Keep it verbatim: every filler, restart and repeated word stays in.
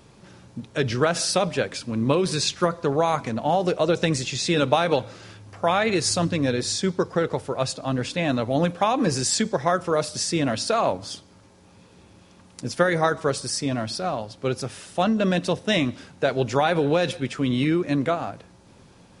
address subjects. When Moses struck the rock and all the other things that you see in the Bible, pride is something that is super critical for us to understand. The only problem is it's super hard for us to see in ourselves. It's very hard for us to see in ourselves, but it's a fundamental thing that will drive a wedge between you and God.